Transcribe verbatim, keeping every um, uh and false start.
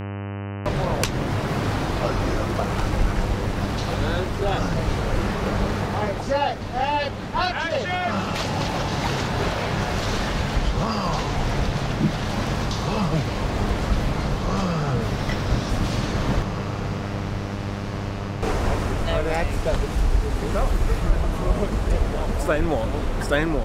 Set and action! Stay in one. Stay in one.